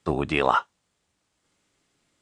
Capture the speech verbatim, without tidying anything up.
súdila.